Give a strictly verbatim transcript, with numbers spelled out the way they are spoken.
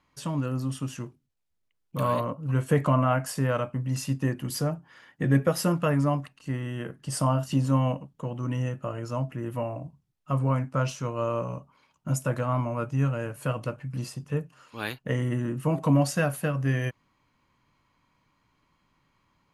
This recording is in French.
des réseaux sociaux. Ouais. Euh, le fait qu'on a accès à la publicité et tout ça. Il y a des personnes, par exemple, qui, qui sont artisans cordonniers, par exemple, et ils vont avoir une page sur euh, Instagram, on va dire, et faire de la publicité. Ouais. Et ils vont commencer à faire des